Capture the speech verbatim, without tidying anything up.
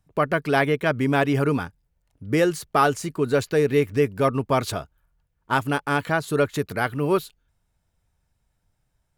पटक लागेका बिमारीहरूमा बेल्स पाल्सीको जस्तै रेखदेख गर्नुपर्छ, आफ्ना आँखा सुरक्षित राख्नुहोस्